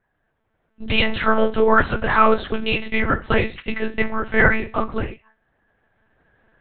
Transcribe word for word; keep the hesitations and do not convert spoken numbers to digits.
The internal doors of the house would need to be replaced because they were very ugly.